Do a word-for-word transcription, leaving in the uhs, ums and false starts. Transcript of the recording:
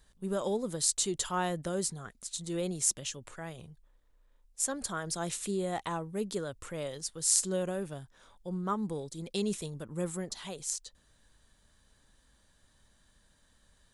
We were all of us too tired those nights to do any special praying. Sometimes I fear our regular prayers were slurred over or mumbled in anything but reverent haste.